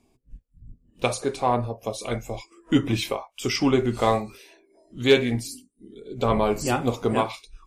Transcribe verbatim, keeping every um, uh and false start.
das getan habe, was einfach üblich war. Zur Schule gegangen, Wehrdienst damals ja, noch gemacht. Ja.